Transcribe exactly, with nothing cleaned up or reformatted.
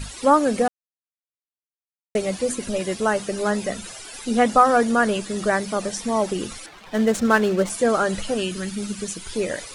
Long ago, having anticipated life in London, he had borrowed money from Grandfather Smallweed, and this money was still unpaid when he had disappeared.